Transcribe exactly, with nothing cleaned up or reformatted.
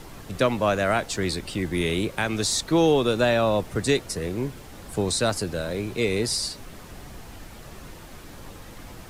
done by their actuaries at Q B E, and the score that they are predicting for Saturday is